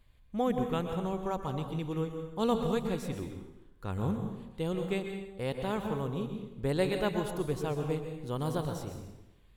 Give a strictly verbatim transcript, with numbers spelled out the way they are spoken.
মই দোকানখনৰ পৰা পানী কিনিবলৈ অলপ ভয় খাইছিলোঁ কাৰণ তেওঁলোকে এটাৰ সলনি বেলেগ এটা বস্তু বেচাৰ বাবে জনাজাত আছিল।